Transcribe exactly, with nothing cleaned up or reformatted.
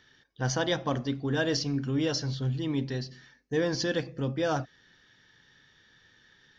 Las áreas particulares incluidas en sus límites deben ser expropiadas.